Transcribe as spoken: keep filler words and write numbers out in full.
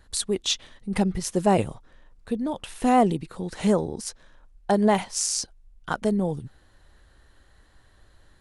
which encompass the Vale, could not fairly be called hills, unless at their northern.